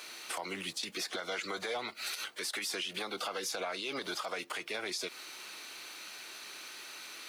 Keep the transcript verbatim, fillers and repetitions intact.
Formule du type esclavage moderne, parce qu'il s'agit bien de travail salarié, mais de travail précaire. Et